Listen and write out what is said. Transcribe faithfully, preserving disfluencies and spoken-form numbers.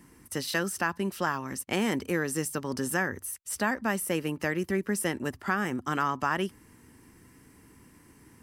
to show-stopping flowers and irresistible desserts. Start by saving thirty-three percent with Prime on all body